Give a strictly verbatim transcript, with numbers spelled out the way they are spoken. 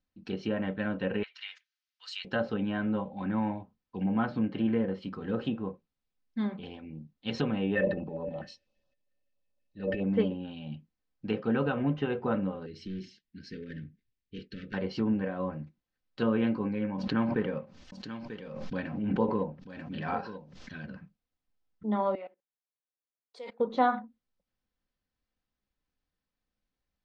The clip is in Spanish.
y que siga en el plano terrestre, o si está soñando o no, como más un thriller psicológico, Mm, em, eso me divierte un poco más. Lo que sí, me descoloca mucho es cuando decís, no sé, bueno, esto, apareció un dragón. Todo bien con Game of Thrones, pero, Thrones, pero bueno, un poco, bueno, me la bajo, la verdad. no, obvio. Che, escucha,